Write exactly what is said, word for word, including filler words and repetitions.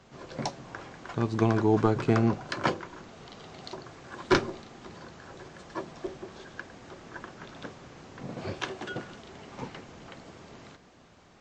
That's gonna go back in.